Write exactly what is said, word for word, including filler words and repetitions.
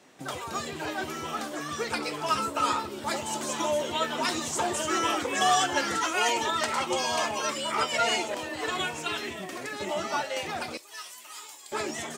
Fucking faster! Why are you so slow? Why are you so slow? Come on! Come on! Come on! Come on, son! Come on, darling!